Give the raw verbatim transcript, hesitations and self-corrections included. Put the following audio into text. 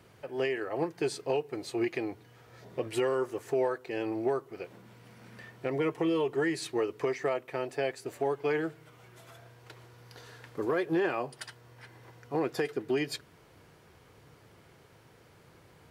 Later, I want this open so we can observe the fork and work with it. And I'm going to put a little grease where the push rod contacts the fork later. But right now, I want to take the bleed